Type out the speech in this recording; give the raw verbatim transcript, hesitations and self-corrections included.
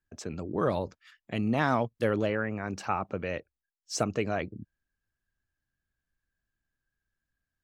that's in the world. And now they're layering on top of it something like